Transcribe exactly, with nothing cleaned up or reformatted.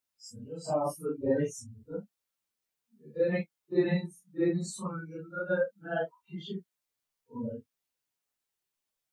sınırı. Sağlıklı bir denek sınırı. Denek, deneyin, deneyin sonucunda da merak keşif olarak